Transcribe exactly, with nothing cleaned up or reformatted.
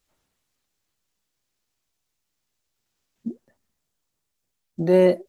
で、